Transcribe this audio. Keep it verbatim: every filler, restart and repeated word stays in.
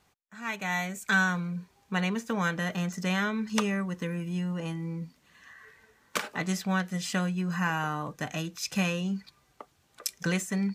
Hi guys, um, my name is DeWanda, and today I'm here with a review, and I just wanted to show you how the H K Glisten